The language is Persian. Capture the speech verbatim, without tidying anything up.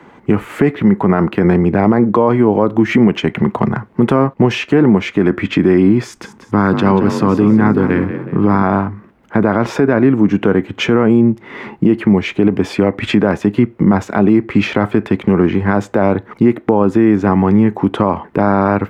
یا فکر میکنم که نمیده. من گاهی اوقات گوشیمو چک میکنم. منتها مشکل مشکل پیچیده است و جواب ساده ای نداره و حداقل سه دلیل وجود داره که چرا این یک مشکل بسیار پیچیده است. یکی مسئله پیشرفت تکنولوژی هست در یک بازه زمانی کوتاه. در